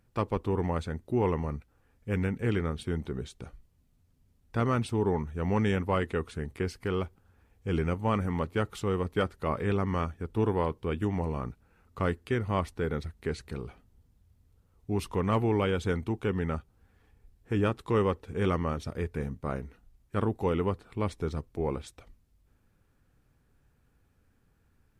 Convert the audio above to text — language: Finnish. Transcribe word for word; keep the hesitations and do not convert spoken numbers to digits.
tapaturmaisen kuoleman ennen Elinan syntymistä. Tämän surun ja monien vaikeuksien keskellä Elinan vanhemmat jaksoivat jatkaa elämää ja turvautua Jumalaan kaikkien haasteidensa keskellä. Uskon avulla ja sen tukemina he jatkoivat elämäänsä eteenpäin ja rukoilivat lastensa puolesta.